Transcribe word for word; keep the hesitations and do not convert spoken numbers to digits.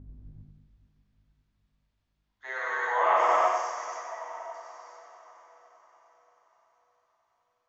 Первый класс.